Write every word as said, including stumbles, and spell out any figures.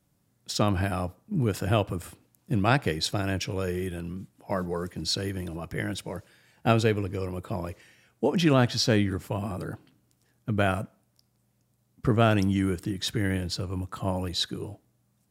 somehow, with the help of, in my case, financial aid and hard work and saving on my parents' part, I was able to go to Macaulay. What would you like to say to your father about providing you with the experience of a Macaulay school?